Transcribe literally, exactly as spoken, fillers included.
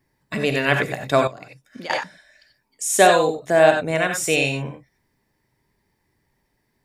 I mean, in everything, totally. Yeah. So the man I'm seeing